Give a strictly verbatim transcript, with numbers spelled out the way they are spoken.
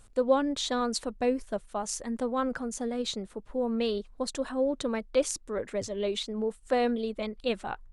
The one chance for both of us and the one consolation for poor me was to hold to my desperate resolution more firmly than ever.